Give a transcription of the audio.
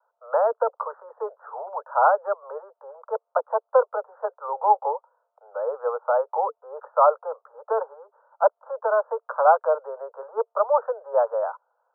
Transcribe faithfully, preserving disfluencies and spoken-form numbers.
मैं तब खुशी से झूम उठा जब मेरी टीम के पचहत्तर प्रतिशत लोगों को नए व्यवसाय को एक साल के भीतर ही अच्छी तरह से खड़ा कर देने के लिए प्रमोशन दिया गया।